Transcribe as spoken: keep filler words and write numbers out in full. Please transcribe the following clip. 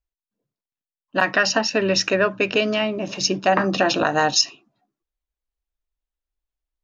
La casa se les quedó pequeña y necesitaron trasladarse.